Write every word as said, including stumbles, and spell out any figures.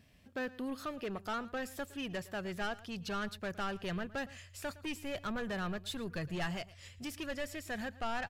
पर तूरखम के मकाम पर सफरी दस्तावेजात की जांच पड़ताल के अमल पर सख्ती से अमल दरामद शुरू कर दिया है, जिसकी वजह से सरहद पार